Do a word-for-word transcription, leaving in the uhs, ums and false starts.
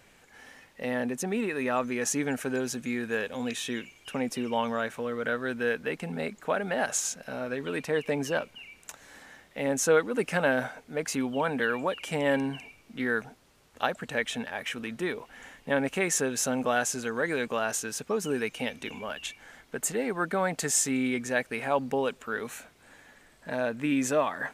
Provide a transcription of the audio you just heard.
And it's immediately obvious, even for those of you that only shoot twenty-two long rifle or whatever, that they can make quite a mess. Uh, they really tear things up. And so it really kind of makes you wonder, what can your eye protection actually do? Now, in the case of sunglasses or regular glasses, supposedly they can't do much. But today we're going to see exactly how bulletproof uh, these are.